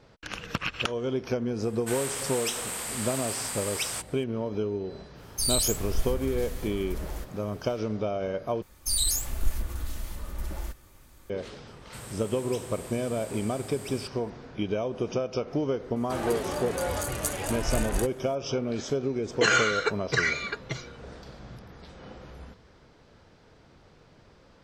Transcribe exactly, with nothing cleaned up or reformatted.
Evo, velika mi je zadovoljstvo danas da vas primim ovde u naše prostorije i da vam kažem da je auto za dobrog partnera i marketinškog i da je Auto Čačak uvek pomagao sport, ne samo odbojkaše, no i sve druge sportove u našoj zemlji.